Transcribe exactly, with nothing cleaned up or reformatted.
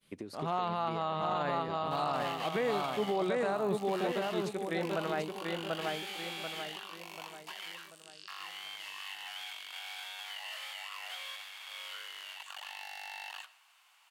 थी उसकी। हाँ हाँ हाँ हाँ अबे तू बोल रहा यार उसको बोल रहा यार उसके प्रेम बनवाई प्रेम बनवाई प्रेम बनवाई प्रेम बनवाई प्रेम बनवाई।